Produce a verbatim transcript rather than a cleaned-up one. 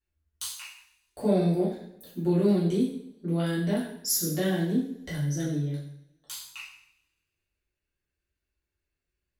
Congo, Burundi, Rwanda, Sudan, Tanzania.